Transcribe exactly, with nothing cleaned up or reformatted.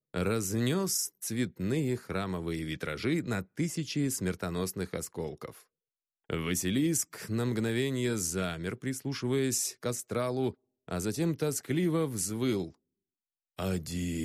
разнес цветные храмовые витражи на тысячи смертоносных осколков. Василиск на мгновение замер, прислушиваясь к астралу, а затем тоскливо взвыл. «Один!»